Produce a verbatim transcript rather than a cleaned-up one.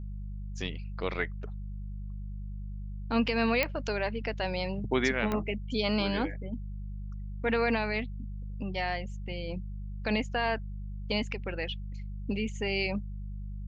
Sí, correcto. Aunque memoria fotográfica también Pudiera, supongo ¿no? que tiene, ¿no? Pudiera. Sí. Pero bueno, a ver, ya este, con esta tienes que perder. Dice,